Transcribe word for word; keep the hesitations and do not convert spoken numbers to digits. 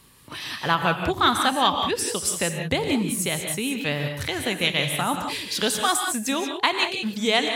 Alors, pour en savoir plus sur cette belle initiative euh, très intéressante, je reçois en studio Annick Viel,